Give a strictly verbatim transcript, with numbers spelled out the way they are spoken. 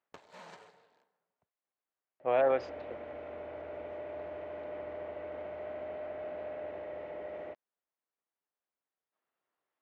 Ouais, ouais, c'est sûr.